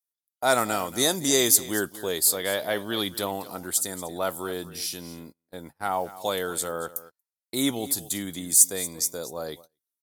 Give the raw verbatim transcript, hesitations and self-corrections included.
I don't know. The N B A is a weird place. Like, I, I really don't understand the leverage and, and how players are able to do these things that, like,